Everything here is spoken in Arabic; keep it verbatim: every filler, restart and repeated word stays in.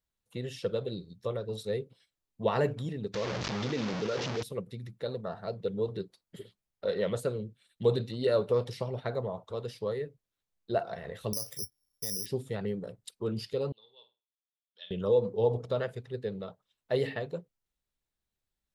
تفكير الشباب اللي طالع ده ازاي، وعلى الجيل اللي طالع، الجيل اللي دلوقتي مثلا لما بتيجي تتكلم مع حد لمده، يعني مثلا مده دقيقه، او تقعد تشرح له حاجه معقده شويه، لا يعني خلص له. يعني شوف يعني، والمشكله ان هو، يعني اللي هو هو مقتنع فكره ان اي حاجه